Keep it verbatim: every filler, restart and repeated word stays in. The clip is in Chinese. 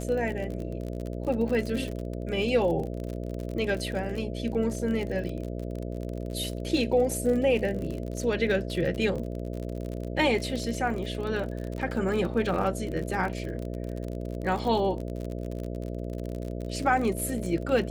司外的你会不会就是没有那个权利替公司内的你替公司内的你做这个决定。但也确实像你说的，他可能也会找到自己的价值，然后是把你自己个